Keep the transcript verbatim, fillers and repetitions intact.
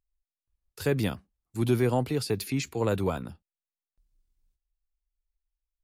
Très bien, vous devez remplir cette fiche pour la douane.